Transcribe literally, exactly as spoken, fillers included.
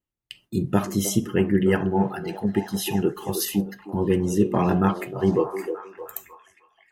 Il participe régulièrement à des compétitions de CrossFit organisées par la marque Reebok.